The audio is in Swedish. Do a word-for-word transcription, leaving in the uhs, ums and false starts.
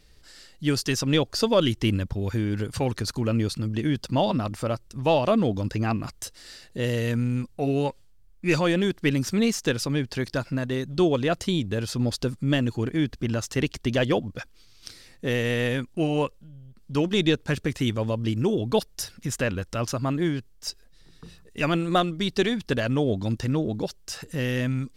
Just det som ni också var lite inne på, hur folkhögskolan just nu blir utmanad för att vara någonting annat. Ehm, och vi har ju en utbildningsminister som uttryckte att när det är dåliga tider så måste människor utbildas till riktiga jobb. Ehm, och då blir det ett perspektiv av vad blir något istället. Alltså att man, ut, ja, men man byter ut det där någon till något. Ehm,